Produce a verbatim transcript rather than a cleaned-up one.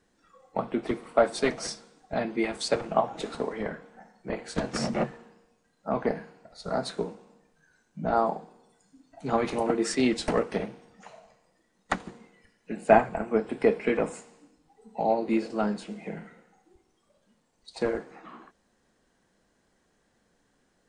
one, two, three, four, five, six, and we have seven objects over here. Makes sense. Okay, so that's cool. Now, now we can already see it's working. In fact, I'm going to get rid of all these lines from here. Third.